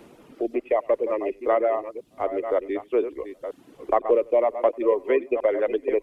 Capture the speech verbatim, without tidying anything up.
publice aflate în administrarea administrației străzilor. La curățarea spațiilor verzi de pe amendamentele